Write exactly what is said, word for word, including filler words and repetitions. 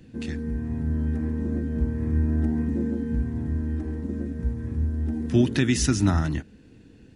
Putevi saznanja.